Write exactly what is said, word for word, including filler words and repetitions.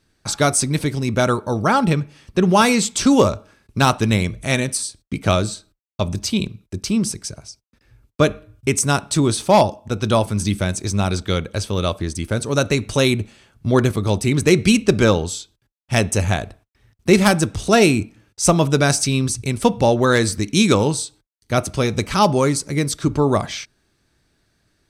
got significantly better around him, then why is Tua not the name? And it's because of the team, the team's success. But it's not Tua's fault that the Dolphins defense is not as good as Philadelphia's defense, or that they played more difficult teams. They beat the Bills head to head. They've had to play some of the best teams in football, whereas the Eagles got to play the Cowboys against Cooper Rush.